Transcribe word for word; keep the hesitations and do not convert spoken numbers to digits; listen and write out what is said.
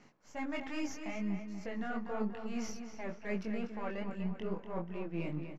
Cemeteries and synagogues have gradually fallen into oblivion.